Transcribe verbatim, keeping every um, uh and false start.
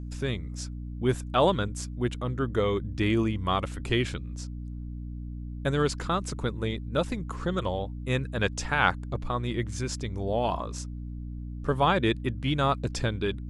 things, with elements which undergo daily modifications. And there is consequently nothing criminal in an attack upon the existing laws, provided it be not attended